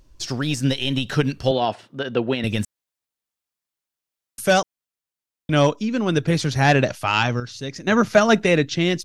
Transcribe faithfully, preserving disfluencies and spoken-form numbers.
reason that Indy couldn't pull off the, the win against. Felt, you know, even when the Pacers had it at five or six, it never felt like they had a chance.